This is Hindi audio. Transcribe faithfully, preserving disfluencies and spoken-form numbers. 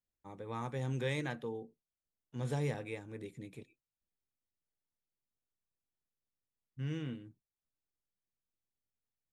वहां पे वहां पे हम गए ना, तो मजा ही आ गया हमें देखने के लिए। हम्म।